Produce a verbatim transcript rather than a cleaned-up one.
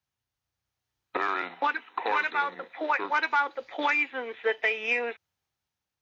What, what about the po- What about the poisons that they use?